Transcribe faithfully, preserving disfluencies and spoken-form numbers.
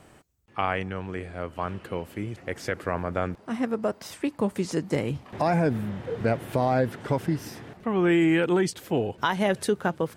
I normally have one coffee, except Ramadan. I have about three coffees a day. I have about five coffees. Probably at least four. I have two cups of